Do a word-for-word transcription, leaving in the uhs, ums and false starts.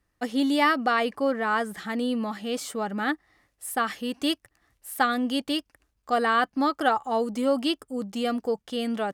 अहिल्या बाईको राजधानी महेश्वरमा साहित्यिक, साङ्गीतिक, कलात्मक र औद्योगिक उद्यमको केन्द्र